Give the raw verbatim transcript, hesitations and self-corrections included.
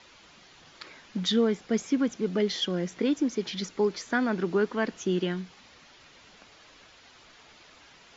Джой, спасибо тебе большое. Встретимся через полчаса на другой квартире.